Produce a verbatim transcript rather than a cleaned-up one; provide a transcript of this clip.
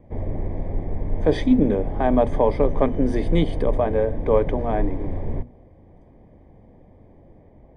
Verschiedene Heimatforscher konnten sich nicht auf eine Deutung einigen.